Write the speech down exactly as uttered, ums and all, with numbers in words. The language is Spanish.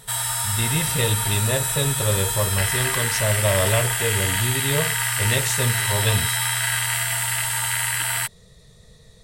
Dirige el primer centro de formación consagrado al arte del vidrio en Aix-en-Provence.